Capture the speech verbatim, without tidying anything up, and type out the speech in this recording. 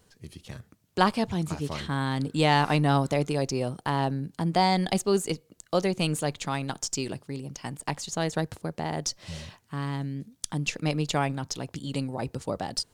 if you can. Black outlines I if you find. can. Yeah, I know. They're the ideal. Um, and then I suppose it, other things like trying not to do like really intense exercise right before bed. Mm. Um, and tr- maybe trying not to like be eating right before bed.